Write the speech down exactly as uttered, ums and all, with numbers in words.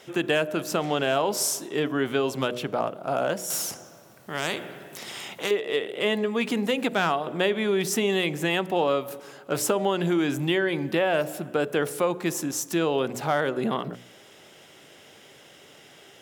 the death of someone else, it reveals much about us, right? It, and we can think about, maybe we've seen an example of, of someone who is nearing death, but their focus is still entirely on